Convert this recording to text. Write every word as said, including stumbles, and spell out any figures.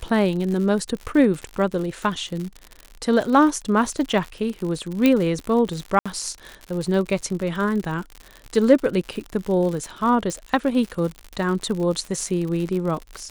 playing in the most approved brotherly fashion, till at last Master Jacky, who was really as bold as brass, there was no getting behind that, deliberately kicked the ball as hard as ever he could down towards the seaweedy rocks.